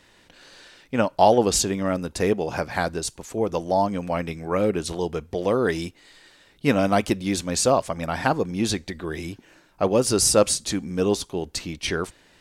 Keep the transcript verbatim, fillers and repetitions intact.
You know, all of us sitting around the table have had this before. The long and winding road is a little bit blurry, you know, and I could use myself. I mean, I have a music degree. I was a substitute middle school teacher.